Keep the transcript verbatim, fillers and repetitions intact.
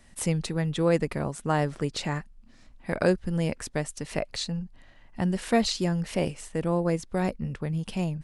seemed to enjoy the girl's lively chat, her openly expressed affection, and the fresh young face that always brightened when he came.